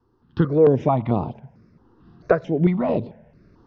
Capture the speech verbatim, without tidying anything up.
to glorify God. That's what we read.